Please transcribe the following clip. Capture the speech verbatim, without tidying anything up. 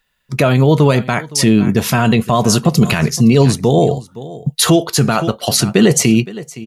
going all the way back to the founding fathers of quantum mechanics, Niels Bohr talked about the possibility